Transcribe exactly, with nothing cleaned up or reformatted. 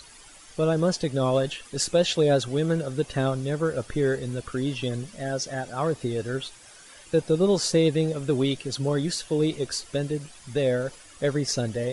But I must acknowledge, especially as women of the town never appear in the Parisian as at our theatres, that the little saving of the week is more usefully expended there every Sunday